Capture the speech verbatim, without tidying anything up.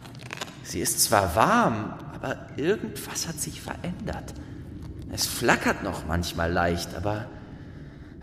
Sie ist zwar warm, aber irgendwas hat sich verändert. Es flackert noch manchmal leicht, aber